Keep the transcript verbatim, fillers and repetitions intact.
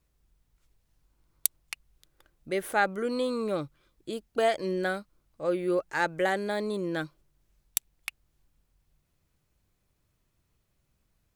Befablu ninyo ikpɛ nna ɔyɔ ablana nina.